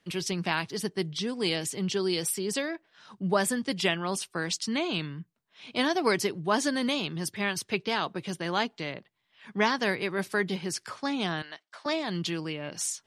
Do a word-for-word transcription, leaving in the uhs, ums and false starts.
Interesting fact is that the Julius in Julius Caesar wasn't the general's first name. In other words, it wasn't a name his parents picked out because they liked it. Rather, it referred to his clan, Clan Julius.